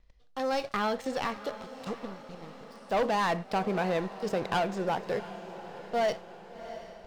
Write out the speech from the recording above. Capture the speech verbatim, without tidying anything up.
I like Alex's actor. I don't know his name. So bad talking about him, just saying Alex's actor. But